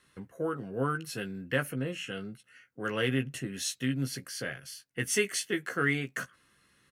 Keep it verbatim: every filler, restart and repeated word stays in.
important words and definitions related to student success. It seeks to create